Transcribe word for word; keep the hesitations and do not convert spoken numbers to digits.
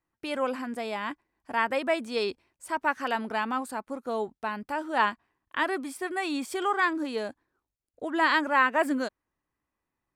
पेर'ल हान्जाया रादाय बायदियै साफा खालामग्रा मावसाफोरखौ बान्था होआ आरो बिसोरनो इसेल' रां होयो, अब्ला आं रागा जोङो।